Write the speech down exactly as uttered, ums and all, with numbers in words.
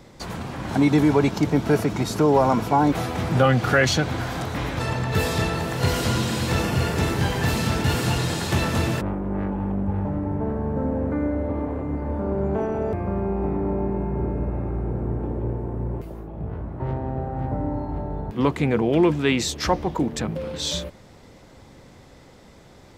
I need everybody keeping perfectly still while I'm flying. Don't crash it. Looking at all of these tropical timbers,